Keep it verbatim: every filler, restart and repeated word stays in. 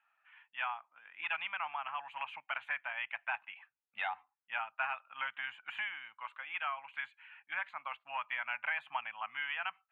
Ja Ida nimenomaan halusi olla supersetä eikä täti. Ja, ja tähän löytyy syy, koska Ida on ollut siis yhdeksäntoistavuotiaana Dressmanilla myyjänä.